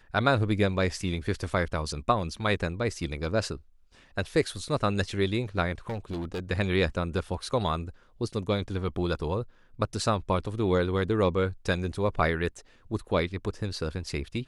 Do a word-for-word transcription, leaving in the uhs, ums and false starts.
A man who began by stealing fifty-five thousand pounds might end by stealing a vessel, and Fix was not unnaturally inclined to conclude that the Henrietta under Fox's command was not going to Liverpool at all, but to some part of the world where the robber, turned into a pirate, would quietly put himself in safety.